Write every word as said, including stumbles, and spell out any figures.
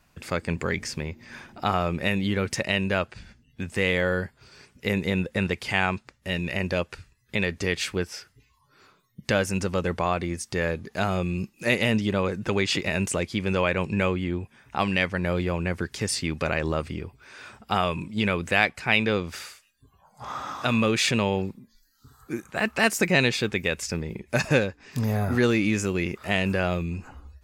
it fucking breaks me. Um, and, you know, to end up there in, in, in the camp and end up in a ditch with dozens of other bodies dead. Um, and, and, you know, the way she ends, like, even though I don't know you, I'll never know you, I'll never kiss you, but I love you. Um, you know, that kind of emotional, that that's the kind of shit that gets to me yeah. really easily. And, um,